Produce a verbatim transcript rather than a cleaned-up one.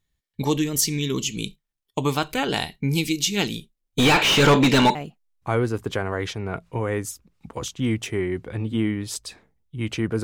głodującymi ludźmi. Obywatele nie wiedzieli, jak się robi demokrację. I was of the generation that always watched YouTube and used YouTube as